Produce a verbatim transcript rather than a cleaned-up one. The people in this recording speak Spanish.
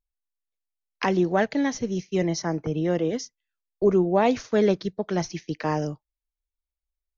Al igual que en las ediciones anteriores, Uruguay fue el equipo clasificado.